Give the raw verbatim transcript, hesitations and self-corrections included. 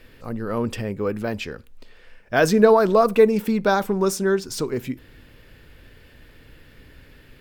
on your own tango adventure. As you know, I love getting feedback from listeners, so if you